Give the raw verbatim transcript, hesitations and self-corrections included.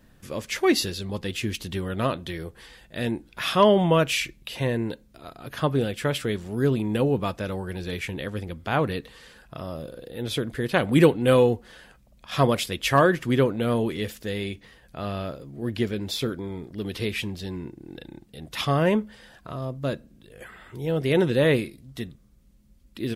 of choices in what they choose to do or not do. And how much can a company like TrustRave really know about that organization, everything about it, uh, in a certain period of time? We don't know how much they charged. We don't know if they uh, were given certain limitations in in, in time. Uh, but, you know, at the end of the day, did is